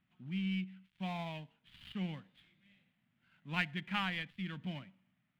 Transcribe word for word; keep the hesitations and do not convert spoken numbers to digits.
we fall short. Like Dekai at Cedar Point.